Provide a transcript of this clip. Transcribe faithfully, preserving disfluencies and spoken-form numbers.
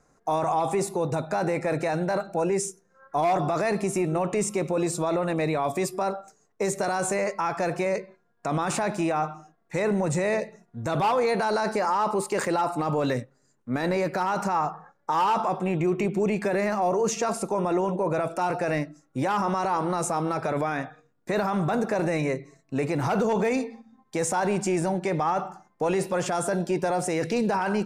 और ऑफिस को धक्का दे करके अंदर पुलिस और बगैर किसी नोटिस के पुलिस वालों ने मेरी ऑफिस पर इस तरह से आकर के तमाशा किया। फिर मुझे दबाव ये डाला कि आप उसके खिलाफ ना बोलें। मैंने ये कहा था आप अपनी ड्यूटी पूरी करें और उस शख्स को मलून को गिरफ्तार करें या हमारा आमना सामना करवाएं, फिर हम बंद कर देंगे। लेकिन हद हो गई कि सारी चीज़ों के बाद पुलिस प्रशासन की तरफ से यकीन दहानी